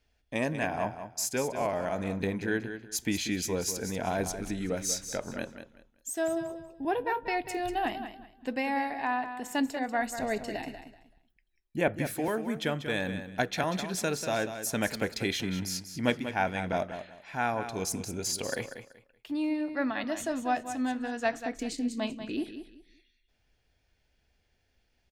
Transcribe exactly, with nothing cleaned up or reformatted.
and now still are on the endangered species list in the eyes of the U S government. So, what about Bear two oh nine, the bear at the center of our story today? Yeah, before we jump in, I challenge you to set aside some expectations you might be having about how to listen to this story. Can you remind us of what some of those expectations might be?